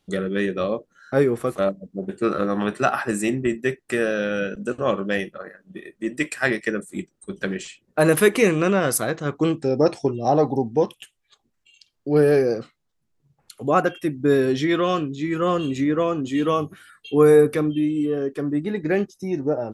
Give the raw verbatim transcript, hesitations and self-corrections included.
جلابية ده اه. ايوه فاكره. فلما بت- لما بتلقح الزين بيديك آه، دينار باين اه، يعني بي- بيديك حاجة كده في ايدك وانت ماشي. انا فاكر ان انا ساعتها كنت بدخل على جروبات و- وبقعد اكتب جيران جيران جيران جيران، وكان بي كان بيجي لي جيران كتير بقى.